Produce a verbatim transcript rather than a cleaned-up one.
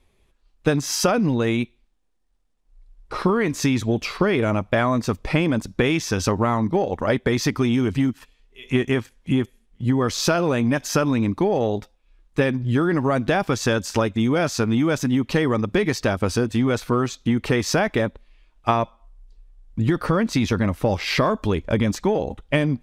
then suddenly currencies will trade on a balance of payments basis around gold, right? Basically, you if you if if you are settling net settling in gold, then you're going to run deficits like the U S and the U S and U K run the biggest deficits. U S first, U K second. Uh, your currencies are going to fall sharply against gold, and